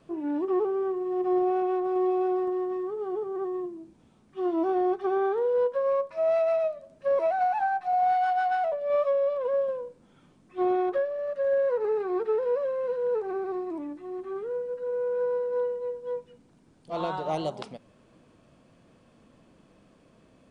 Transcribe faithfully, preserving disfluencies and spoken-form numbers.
I love, I love this man.